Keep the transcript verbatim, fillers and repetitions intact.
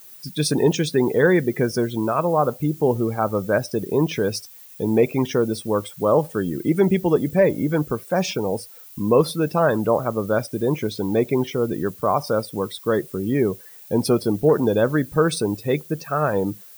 it's just an interesting area because there's not a lot of people who have a vested interest in making sure this works well for you. Even people that you pay, even professionals, most of the time don't have a vested interest in making sure that your process works great for you. And so it's important that every person take the time